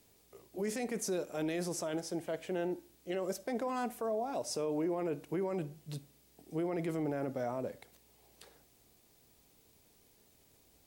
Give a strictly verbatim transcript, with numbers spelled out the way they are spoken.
we think it's a, a nasal sinus infection, and you know it's been going on for a while. So we want to we want to we want to give him an antibiotic.